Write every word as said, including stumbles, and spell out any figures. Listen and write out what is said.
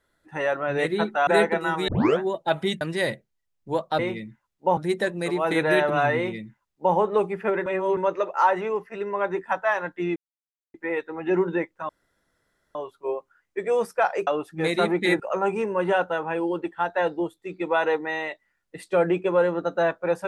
था यार, मैं मेरी देखा था क्या फेवरेट नाम मूवी है। वो अभी समझे, वो अभी है, बहुत अभी तक मेरी समझ रहे हैं फेवरेट मूवी भाई, है। बहुत लोग की फेवरेट नहीं हो, मतलब आज भी वो फिल्म अगर दिखाता है ना टीवी पे तो मैं जरूर देखता हूँ उसको, क्योंकि उसका एक उसके मेरी सभी के फेवरेट। अलग ही मजा आता है भाई। वो दिखाता है दोस्ती के बारे में, स्टडी के बारे में बताता है, प्रेशर